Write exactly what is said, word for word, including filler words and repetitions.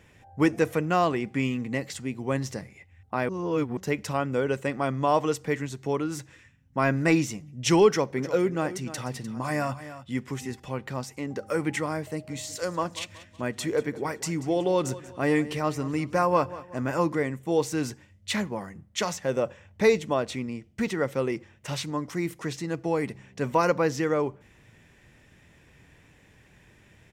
With the finale being next week Wednesday. I will take time though to thank my marvelous Patreon supporters, my amazing, jaw-dropping Ode Nighty Titan Maya. You pushed this podcast into overdrive, thank you so much. My two epic White Tea Warlords, Ione Cows and Lee Bauer, and my Elgrey Enforcers, Chad Warren, Just Heather, Paige Marcini, Peter Raffelli, Tasha Moncrief, Christina Boyd, Divided by Zero,